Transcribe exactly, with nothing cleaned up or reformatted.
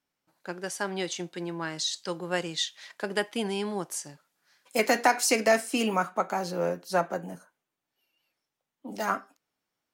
Когда сам не очень понимаешь, что говоришь, когда ты на эмоциях. Это так всегда в фильмах показывают западных. Да.